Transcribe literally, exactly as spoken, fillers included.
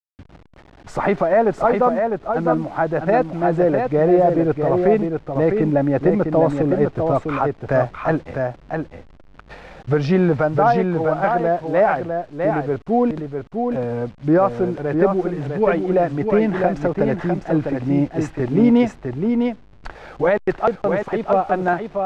الصحيفة قالت أيضا أن المحادثات ما زالت جارية بين الطرفين، لكن لم يتم التوصل لاتفاق حتى الآن. فيرجيل فان دايك هو أغلى لاعب ليفربول، آه بيصل راتبه الأسبوعي إلى مئتين وخمسة وثلاثين ألف جنيه استرليني. وقالت أيضا الصحيفة أن